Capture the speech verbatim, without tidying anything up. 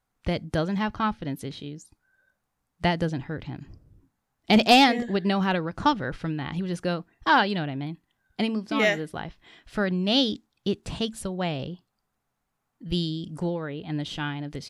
that doesn't have confidence issues, that doesn't hurt him. And and yeah. would know how to recover from that. He would just go, oh, you know what I mean? And he moves on yeah. with his life. For Nate, it takes away the glory and the shine of this